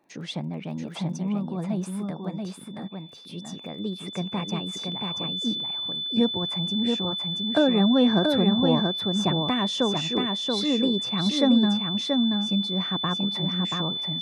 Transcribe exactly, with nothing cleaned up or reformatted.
主神的人也曾经问过类似的问题，举几个例子跟大家一起来回忆。约伯曾经说，恶人为何存活？享大寿数，势力强盛呢？先知哈巴谷曾经说，